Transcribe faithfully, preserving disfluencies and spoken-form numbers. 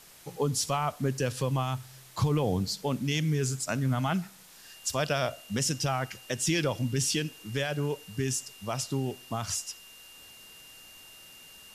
Und zwar mit der Firma Colognes. Und neben mir sitzt ein junger Mann. Zweiter Messetag. Erzähl doch ein bisschen, wer du bist, was du machst.